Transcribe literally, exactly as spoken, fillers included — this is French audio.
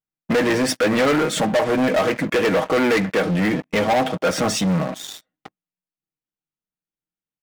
Mais les Espagnols sont parvenus à récupérer leurs collègues perdus et rentrent à Saint-Simmons.